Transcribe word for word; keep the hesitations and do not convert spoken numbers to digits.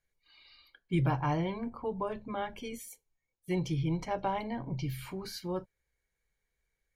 Wie bei allen Koboldmakis sind die Hinterbeine und die Fußwurzeln